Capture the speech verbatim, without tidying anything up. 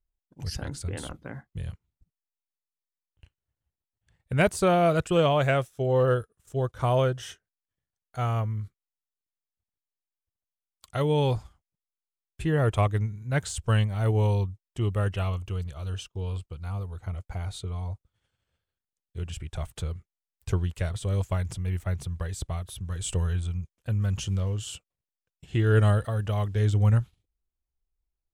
Makes sense, sense being out there. Yeah. And that's uh that's really all I have for for college. Um, I will. Pierre and I were talking. Next spring, I will do a better job of doing the other schools. But now that we're kind of past it all, it would just be tough to to recap. So I will find some maybe find some bright spots, some bright stories, and and mention those here in our our dog days of winter.